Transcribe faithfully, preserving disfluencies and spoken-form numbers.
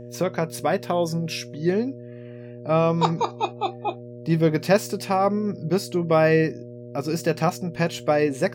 circa zweitausend Spielen, ähm, die wir getestet haben, bist du bei, also ist der Tastenpatch bei